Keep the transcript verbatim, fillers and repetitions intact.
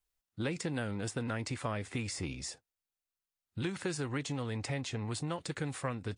later known as the ninety-five Theses. Luther's original intention was not to confront the